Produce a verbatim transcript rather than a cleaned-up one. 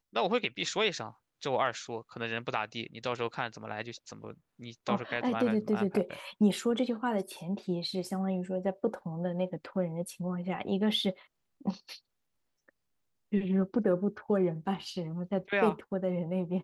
那我会给 B 说一声，这我二叔可能人不咋地，你到时候看怎么来就怎么，你到哦，时候该怎哎，对么安排怎么对对对对，安排呗。你说这句话的前提是相当于说，在不同的那个托人的情况下，一个是就是不得不托人办事，然后在被对啊，托的人那边